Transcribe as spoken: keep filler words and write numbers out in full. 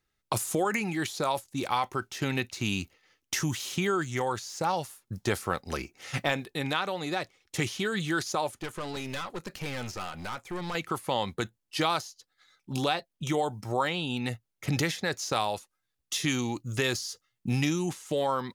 affording yourself the opportunity to hear yourself differently. And, and not only that, to hear yourself differently, not with the cans on, not through a microphone, but just let your brain condition itself to this new form